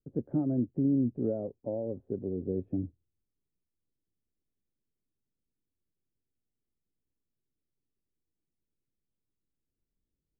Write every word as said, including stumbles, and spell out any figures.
It's a common theme throughout all of civilization.